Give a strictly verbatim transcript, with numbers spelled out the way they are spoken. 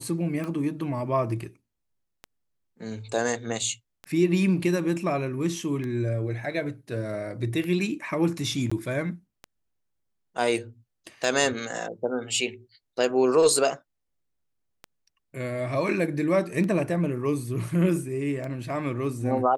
سيبهم ياخدوا يدوا مع بعض كده. مم. تمام ماشي. في ريم كده بيطلع على الوش وال... والحاجة بت... بتغلي، حاول تشيله، فاهم؟ ايوه تمام آه، تمام هشيل. طيب والرز بقى؟ أه هقول لك دلوقتي، انت اللي هتعمل الرز. رز ايه؟ انا مش هعمل رز هو انا.